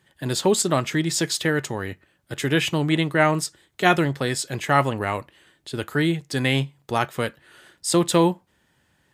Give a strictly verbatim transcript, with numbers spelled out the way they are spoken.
and is hosted on Treaty six territory, a traditional meeting grounds, gathering place, and traveling route to the Cree, Dene, Blackfoot, Saulteaux,